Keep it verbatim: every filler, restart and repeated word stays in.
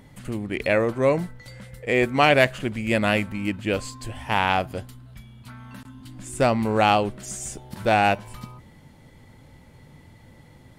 through the aerodrome. It might actually be an idea just to have some routes that